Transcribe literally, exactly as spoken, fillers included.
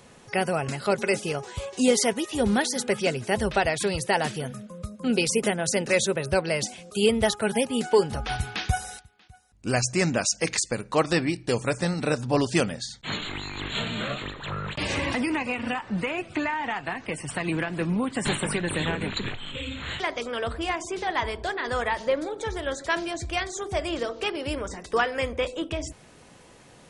al mejor precio y el servicio más especializado para su instalación. Visítanos en doble u doble u doble u punto tiendas cordevi punto com. Las tiendas Expert Cordevi te ofrecen revoluciones. Hay una guerra declarada que se está librando en muchas estaciones de radio. La tecnología ha sido la detonadora de muchos de los cambios que han sucedido, que vivimos actualmente y que...